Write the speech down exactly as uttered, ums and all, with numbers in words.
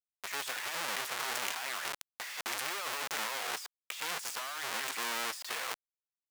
If you're having difficulty hiring, if you have open roles, chances are you're feeling this too.